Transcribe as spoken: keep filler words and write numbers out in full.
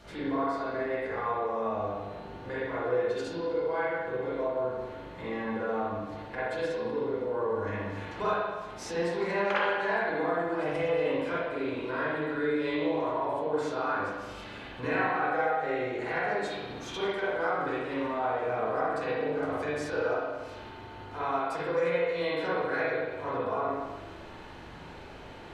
A few marks I make, I'll uh, make my lid just a little bit wider, a little bit lower, and um, have just a little bit more overhang. But since we have it like that, we already went ahead and cut the ninety degree angle on all four sides. Now I've got a half inch straight cut router bit in my uh, router table, got my fence set up, uh, to go ahead and cut a ragged on the bottom.